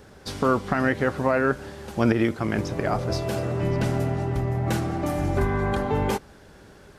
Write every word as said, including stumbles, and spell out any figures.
For primary care provider when they do come into the office visit.